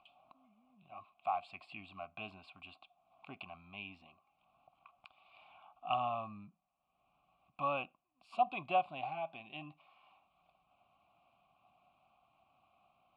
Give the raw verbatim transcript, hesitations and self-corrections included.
you know, five, six years of my business were just freaking amazing. Um, but something definitely happened, and